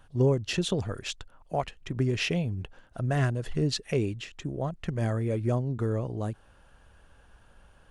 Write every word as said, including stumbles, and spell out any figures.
Lord Chislehurst ought to be ashamed, a man of his age, to want to marry a young girl like